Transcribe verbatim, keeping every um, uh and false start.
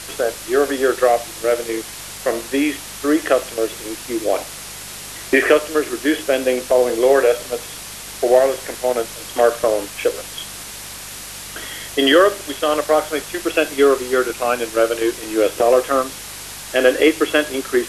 percent year-over-year drop in revenue from these three customers in Q one. These customers reduced spending following lowered estimates for wireless components and smartphone shipments. In Europe, we saw an approximately two percent year-over-year decline in revenue in U S dollar terms and an eight percent increase